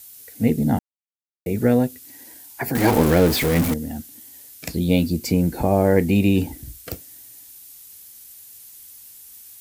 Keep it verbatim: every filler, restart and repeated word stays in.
Maybe not. A relic? I forgot what relics are in here, man. It's a Yankee team card. Didi.